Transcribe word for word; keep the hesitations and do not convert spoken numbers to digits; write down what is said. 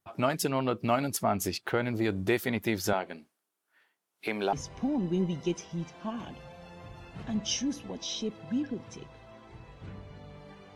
Ab neunzehnhundertneunundzwanzig können wir definitiv sagen, im La- Respond when we get hit hard and choose what shape we will take.